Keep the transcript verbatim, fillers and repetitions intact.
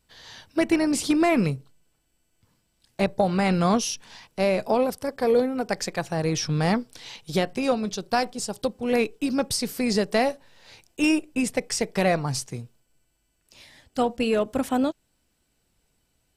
με την ενισχυμένη. Επομένως, ε, όλα αυτά καλό είναι να τα ξεκαθαρίσουμε, γιατί ο Μητσοτάκης αυτό που λέει ή με ψηφίζετε ή είστε ξεκρέμαστοι. Το οποίο προφανώς